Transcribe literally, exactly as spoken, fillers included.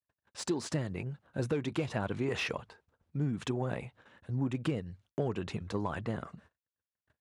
still standing, as though to get out of earshot, moved away, and Wood again ordered him to lie down.